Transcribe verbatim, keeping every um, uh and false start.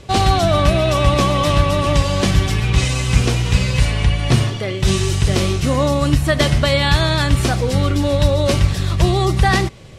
Dali dayon sa dagbayan sa urmo.